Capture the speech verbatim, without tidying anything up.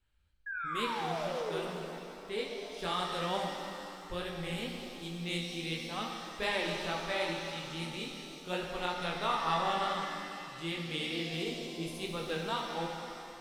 में कोशश करङ ते शांत रौह्‌ङ, पर में इन्ने चिरै शा भैड़ी शा भैड़ी चीजें दी कल्पना करदा आवा ना आं जे मेरे लेई इस्सी बदलना औखा ।